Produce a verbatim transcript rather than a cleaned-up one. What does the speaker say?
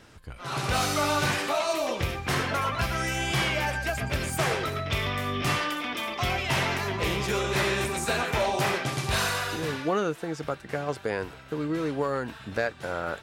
God. One of the things about the Giles Band that we really weren't that uh,